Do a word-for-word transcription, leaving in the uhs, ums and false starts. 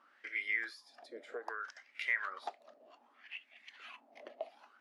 be used to trigger cameras.